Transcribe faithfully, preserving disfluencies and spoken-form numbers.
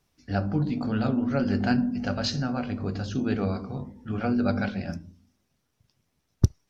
Lapurdiko lau lurraldetan eta Baxe Nabarreko eta Zuberoako lurralde bakarrean.